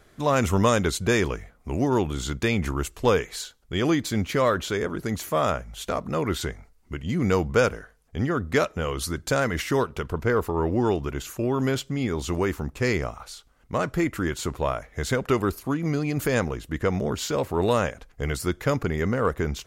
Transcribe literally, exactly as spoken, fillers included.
Headlines remind us daily, the world is a dangerous place. The elites in charge say everything's fine, stop noticing. But you know better. And your gut knows that time is short to prepare for a world that is four missed meals away from chaos. My Patriot Supply has helped over three million families become more self-reliant and is the company Americans